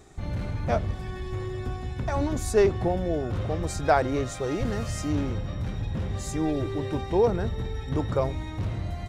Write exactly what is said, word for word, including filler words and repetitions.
É, eu não sei como, como se daria isso aí, né? Se, se o, o tutor, né, do cão